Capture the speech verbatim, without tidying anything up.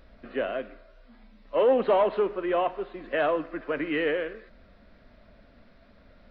Jug owes also for the office he's held for twenty years.